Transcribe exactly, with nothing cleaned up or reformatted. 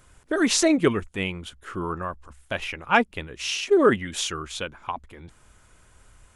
Very singular things occur in our profession, I can assure you, sir, said Hopkins.